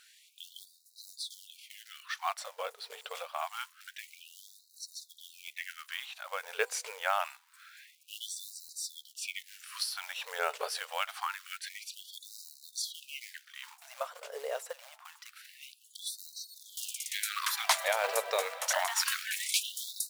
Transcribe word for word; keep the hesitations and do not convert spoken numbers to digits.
Schwarzarbeit ist nicht tolerabel. Das ist weniger bewegt, aber in den letzten Jahren ich wusste nicht mehr, was sie wollte, vor allem wollte sie nichts mehr. Das ist liegen geblieben. Sie machen in erster Linie Politik für die Mehrheit hat dann